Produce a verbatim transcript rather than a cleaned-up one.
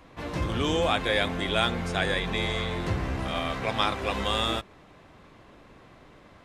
Dulu ada yang bilang saya ini uh, kelemar-kelemar.